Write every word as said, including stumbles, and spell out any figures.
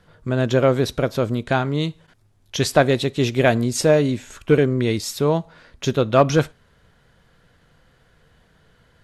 menedżerowie z pracownikami, czy stawiać jakieś granice i w którym miejscu, czy to dobrze